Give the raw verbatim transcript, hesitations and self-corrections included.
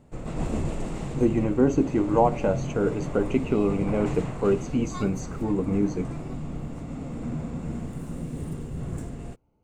The University of Rochester is particularly noted for its Eastman School of Music.